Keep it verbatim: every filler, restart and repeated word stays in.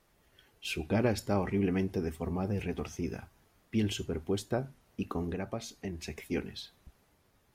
Su cara está horriblemente deformada y retorcida, piel superpuesta y con grapas en secciones.